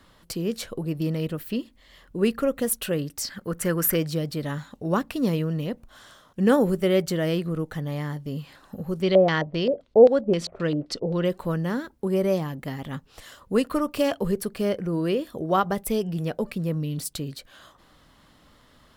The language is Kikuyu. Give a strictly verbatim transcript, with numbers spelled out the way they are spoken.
Stage ũgĩthiĩ Nairobi, wĩikũrũke straight ũtegũcenjia njĩra. Wakinya U N E P, no ũhũthĩre njĩra ya igũrũ kana ya thĩ. Ũhũthĩre ya thĩ, ũgũthiĩ straight, ũhũre kona, ũgere ya Ngara. Wĩikũrũke ũhĩtũke Rũĩ, wambate nginya ũkinye main stage.